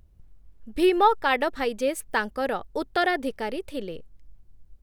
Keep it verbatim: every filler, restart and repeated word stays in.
ଭୀମ କାଡଫାଇଜେସ୍ ତାଙ୍କର ଉତ୍ତରାଧିକାରୀ ଥିଲେ ।